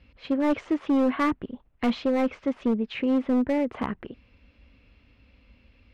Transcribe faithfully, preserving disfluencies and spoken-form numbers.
She likes to see you happy, as she likes to see the trees and birds happy.